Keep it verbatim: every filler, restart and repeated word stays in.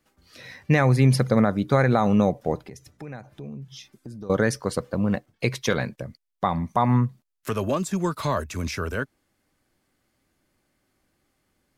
Ne auzim săptămâna viitoare la un nou podcast. Până atunci, îți doresc o săptămână excelentă. Pam, pam! For the ones who work hard to ensure their